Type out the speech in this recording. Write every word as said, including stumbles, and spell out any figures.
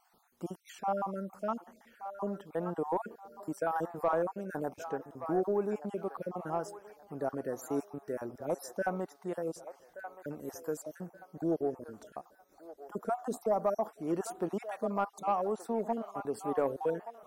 Diksha-Mantra. Und wenn du diese Einweihung in einer bestimmten Guru-Linie bekommen hast und damit der Segen der Meister mit dir ist, dann ist es ein Guru-Mantra. Du könntest dir aber auch jedes beliebige Mantra aussuchen und es wiederholen,